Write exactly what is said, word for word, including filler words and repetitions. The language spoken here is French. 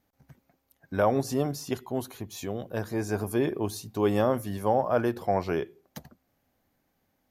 La onzième circonscription est réservée aux citoyens vivant à l'étranger.